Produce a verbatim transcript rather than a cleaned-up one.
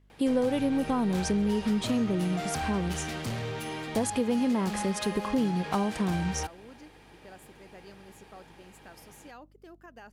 He loaded him with honors and made him chamberlain of his palace, thus giving him access to the Queen at all times.